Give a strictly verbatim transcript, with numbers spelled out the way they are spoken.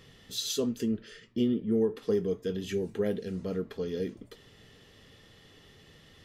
something in your playbook that is your bread and butter play.